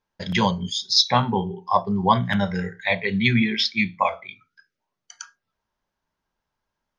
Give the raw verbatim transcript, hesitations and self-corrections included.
Jones stumble upon one another at a New Year's Eve party.